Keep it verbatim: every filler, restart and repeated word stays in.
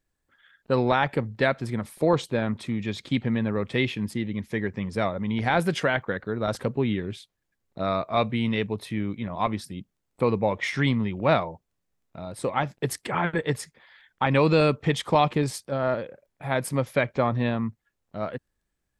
the lack of depth is going to force them to just keep him in the rotation and see if he can figure things out. I mean, he has the track record the last couple of years uh, of being able to, you know, obviously throw the ball extremely well. Uh, so I, it's got it's, I know the pitch clock has uh, had some effect on him. Uh,